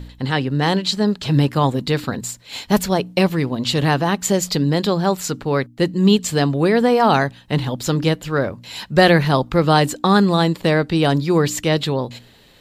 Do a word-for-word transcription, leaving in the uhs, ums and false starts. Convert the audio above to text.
and how you manage them can make all the difference. That's why everyone should have access to mental health support that meets them where they are and helps them get through. BetterHelp provides online therapy on your schedule.